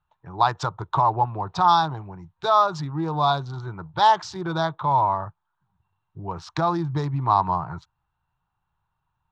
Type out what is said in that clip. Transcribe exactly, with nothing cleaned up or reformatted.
and lights up the car one more time. And when he does, he realizes in the backseat of that car was Scully's baby mama. And